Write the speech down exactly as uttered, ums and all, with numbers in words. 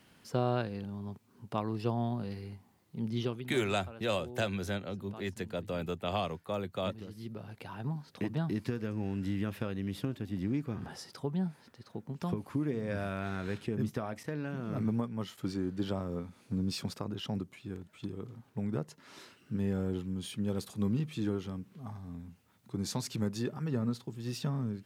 ça et on en parle aux gens et il me dit j'ai envie de Kyllä, joo, tämmöisen kun itse katsoin tota haarukka oli ka. Je dis bah carrément, c'est trop et, bien. Et toi on dit viens faire une émission et toi tu dis oui quoi. Bah c'est trop bien, j'étais trop content. Trop cool et euh, avec euh, Mister Axel là. Ah, mais moi moi je faisais déjà euh, une émission Star des Champs depuis euh, depuis euh, longue date, mais euh, je me suis mis à l'astronomie et puis euh, j'ai un, un connaissance qui m'a dit ah mais il y a un astrophysicien